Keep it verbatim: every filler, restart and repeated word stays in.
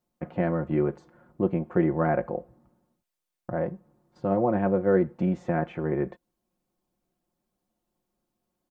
my camera view, it's looking pretty radical, right? So I want to have a very desaturated